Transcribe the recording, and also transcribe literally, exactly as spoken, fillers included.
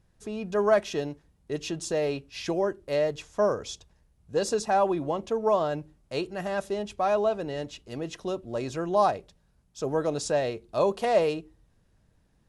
feed direction, it should say short edge first. This is how we want to run eight and a half inch by eleven inch image clip laser light. So we're going to say, okay,